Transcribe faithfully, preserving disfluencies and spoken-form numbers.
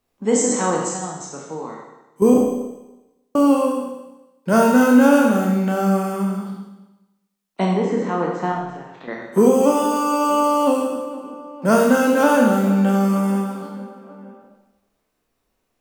This is how it sounds before. Ooh, ooh, na na na na na. And this is how it sounds after. Ooh, na na na na na.